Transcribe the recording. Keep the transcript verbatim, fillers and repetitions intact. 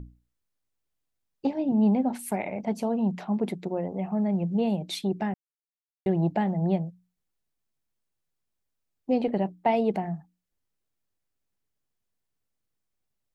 因为你那个粉儿它浇进你汤不就多了，然后呢，你面也吃一半，只有一半的面，面就给它掰一半。